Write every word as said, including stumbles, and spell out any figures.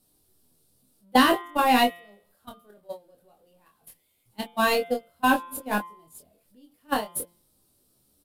That's why I feel comfortable with what we have and why I feel cautiously optimistic, because